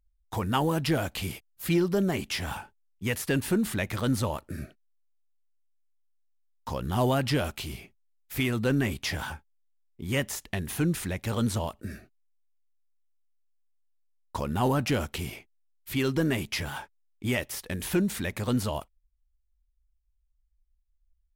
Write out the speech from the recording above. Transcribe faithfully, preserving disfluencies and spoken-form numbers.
Konauer Jerky. Feel the nature. Jetzt in fünf leckeren Sorten. Konauer Jerky. Feel the nature. Jetzt in fünf leckeren Sorten. Konauer Jerky. Feel the nature. Jetzt in fünf leckeren Sorten.